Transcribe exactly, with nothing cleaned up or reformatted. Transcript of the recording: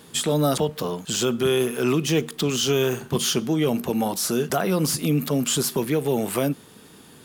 Myślona po to, żeby ludzie, którzy potrzebują pomocy, dając im tą przysłowiową wędkę,